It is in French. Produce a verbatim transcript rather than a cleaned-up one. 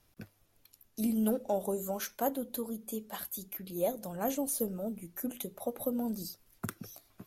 Ils n'ont en revanche pas d'autorité particulière dans l'agencement du culte proprement dit.